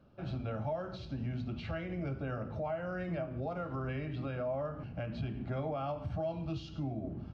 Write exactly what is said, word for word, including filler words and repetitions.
in their hearts, to use the training that they're acquiring at whatever age they are, and to go out from the school